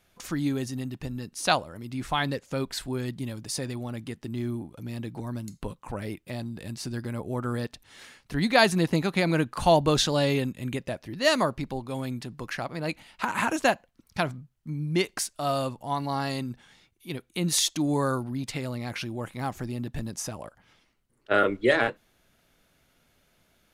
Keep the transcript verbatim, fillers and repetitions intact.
for you as an independent seller? I mean, do you find that folks would, you know, say they want to get the new Amanda Gorman book, right? And and so they're going to order it through you guys, and they think, okay, I'm going to call Beausoleil and, and get that through them. Or are people going to Bookshop? I mean, like, how, how does that kind of mix of online, you know, in-store retailing actually working out for the independent seller? Um, yeah.